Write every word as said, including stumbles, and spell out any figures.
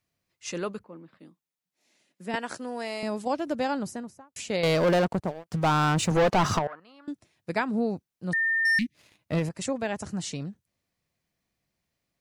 שלא בכל מחיר. ואנחנו uh, עוברות לדבר על נושא נוסף שעולה לכותרות בשבועות האחרונים, וגם הוא נושא uh, וקשור ברצח נשים.